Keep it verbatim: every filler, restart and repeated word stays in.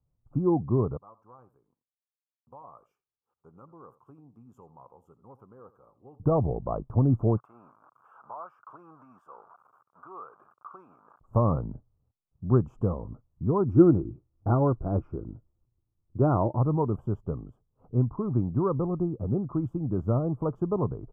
Feel good about driving. Bosch, the number of clean diesel models in North America will double by twenty fourteen. Bosch Clean Diesel. Good, clean, fun. Bridgestone, your journey, our passion. Dow Automotive Systems, improving durability and increasing design flexibility